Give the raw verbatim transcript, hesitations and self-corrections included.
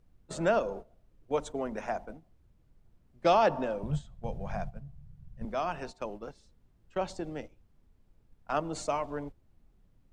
know what's going to happen. God knows what will happen. And God has told us, trust in me. I'm the sovereign